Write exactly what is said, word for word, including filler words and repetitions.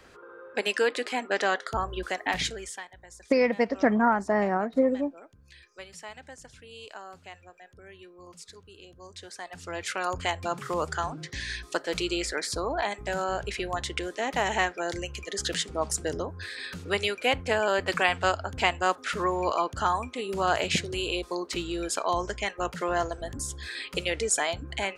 When you go to canva dot com, you can actually sign up as a free member. पेड़ पे तो चढ़ना आता है यार शेर को. When you sign up as a free uh, Canva member, you will still be able to sign up for a trial Canva Pro account for thirty days or so. And uh, if you want to do that, I have a link in the description box below. When you get uh, the Canva, uh, Canva Pro account, you are actually able to use all the Canva Pro elements in your design, and